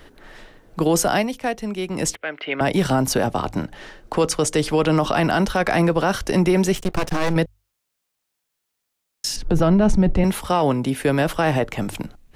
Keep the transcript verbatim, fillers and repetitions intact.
Große Einigkeit hingegen ist beim Thema Iran zu erwarten. Kurzfristig wurde noch ein Antrag eingebracht, in dem sich die Partei mit besonders mit den Frauen, die für mehr Freiheit kämpfen.